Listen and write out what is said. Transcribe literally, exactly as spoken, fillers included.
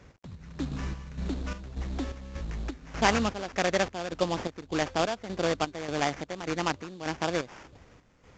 Salimos a las carreteras para ver cómo se circula hasta ahora. Centro de pantalla de la E G T, Marina Martín, buenas tardes.